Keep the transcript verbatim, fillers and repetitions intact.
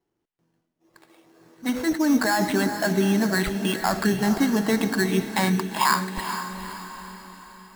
This is when graduates of the university are presented with their degrees and capped.